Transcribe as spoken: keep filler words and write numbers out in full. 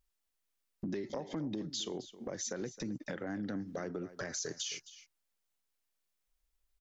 They often did so by selecting a random Bible passage.